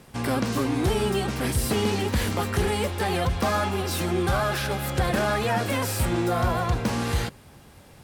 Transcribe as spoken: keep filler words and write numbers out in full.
Как бы мы не просили, покрытая памятью наша вторая весна.